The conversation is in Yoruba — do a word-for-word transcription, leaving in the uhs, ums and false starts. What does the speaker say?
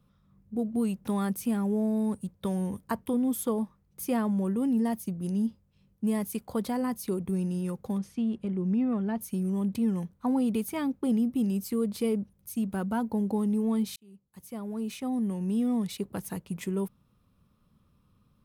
Gbogbo ìtàn àti àwọn ìtàn àtọnúsọ tí a mọ̀ lónìí láti Benin ni a ti kọjá láti ọ̀dọ̀ ènìyàn kan sí ẹlòmíràn láti ìrandíran. Àwọn èdè tí a ń pè ní Benin tí ó jẹ́ ti bàbá gangan ni wọ́n ń ṣe àti àwọn iṣẹ́ ọnà mìíràn ṣe pàtàkì jùlọ.